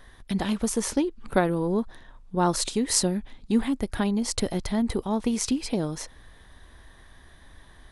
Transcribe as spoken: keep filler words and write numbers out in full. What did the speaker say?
"And I was asleep," cried Raoul, "whilst you, sir, you had the kindness to attend to all these details."